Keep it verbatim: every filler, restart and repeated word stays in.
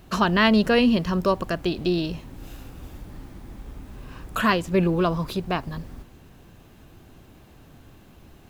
ก่อนหน้านี้ก็ยังเห็นทำตัวปกติดีใครจะไปรู้เราเขาคิดแบบนั้น